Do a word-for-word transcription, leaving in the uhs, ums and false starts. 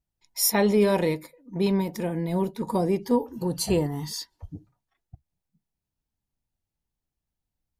Zaldi horrek bi metro neurtuko ditu gutxienez.